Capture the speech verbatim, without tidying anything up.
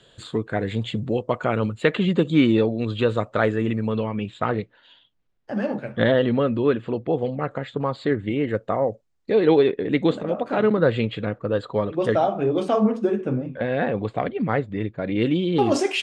Professor, cara, gente boa pra caramba. Você acredita que alguns dias atrás aí ele me mandou uma mensagem? É mesmo, cara? É, ele mandou, ele falou, pô, vamos marcar de tomar uma cerveja e tal. Eu, eu- ele Pô, gostava legal, pra cara. caramba da gente na época da escola, Eu porque a gente- gostava, eu gostava muito dele também. é, eu gostava demais dele, cara. E Foi ele, você que